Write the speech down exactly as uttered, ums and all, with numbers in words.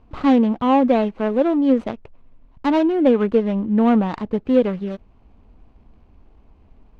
pining all day for a little music, and I knew they were giving Norma at the theater here.